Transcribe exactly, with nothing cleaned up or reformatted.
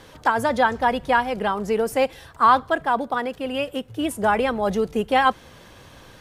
ताज़ा जानकारी क्या है ग्राउंड जीरो से? आग पर काबू पाने के लिए इक्कीस गाड़ियां मौजूद थी क्या? अब